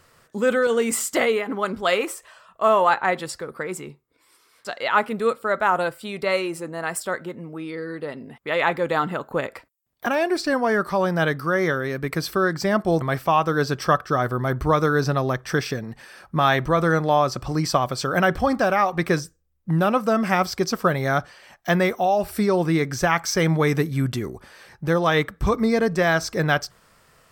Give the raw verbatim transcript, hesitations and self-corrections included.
literally stay in one place, oh, I, I just go crazy. So I can do it for about a few days and then I start getting weird and I, I go downhill quick. And I understand why you're calling that a gray area because, for example, my father is a truck driver. My brother is an electrician. My brother-in-law is a police officer. And I point that out because none of them have schizophrenia and they all feel the exact same way that you do. They're like, put me at a desk and that's